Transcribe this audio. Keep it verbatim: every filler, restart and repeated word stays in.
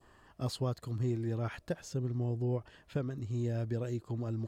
أصواتكم هي اللي راح تحسم الموضوع، فمن هي برأيكم الم...